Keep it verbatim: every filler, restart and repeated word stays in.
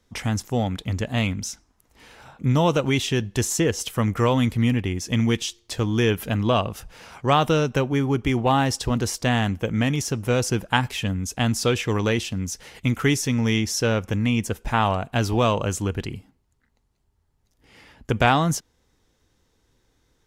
transformed into aims. Nor that we should desist from growing communities in which to live and love. Rather, that we would be wise to understand that many subversive actions and social relations increasingly serve the needs of power as well as liberty. The balance